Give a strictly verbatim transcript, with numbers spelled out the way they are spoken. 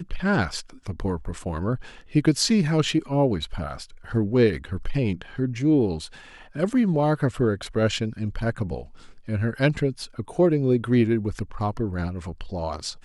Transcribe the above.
passed, the poor performer. He could see how she always passed, her wig, her paint, her jewels, every mark of her expression impeccable, and her entrance accordingly greeted with the proper round of applause.